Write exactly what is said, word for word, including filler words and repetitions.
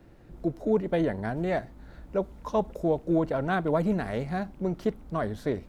กูพูดไปอย่างนั้นเนี่ยแล้วครอบครัวกูจะเอาหน้าไปไว้ที่ไหนฮะมึงคิดหน่อยสิ